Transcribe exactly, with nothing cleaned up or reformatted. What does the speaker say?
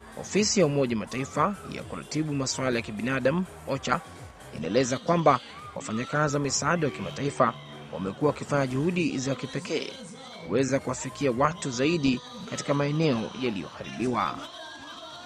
Ofisi ya Umoja Mataifa ya kuratibu masuala ya kibinadamu OCHA inaeleza kwamba wafanyakazi wa misaada wa kimataifa wamekuwa wakifanya juhudi za kipekee kuweza kuwafikia watu zaidi katika maeneo yaliyoharibiwa.